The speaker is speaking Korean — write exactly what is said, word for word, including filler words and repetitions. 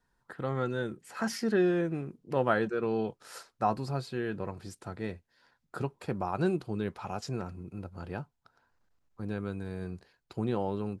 그러면은 사실은 너 말대로 나도 사실 너랑 비슷하게 그렇게 많은 돈을 바라지는 않는단 말이야. 왜냐면은 돈이 어느 정도